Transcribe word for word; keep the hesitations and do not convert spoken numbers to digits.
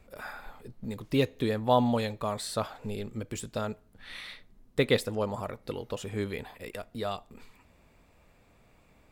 niin kuin tiettyjen vammojen kanssa, niin me pystytään tekemään sitä voimaharjoittelua tosi hyvin. Ja, ja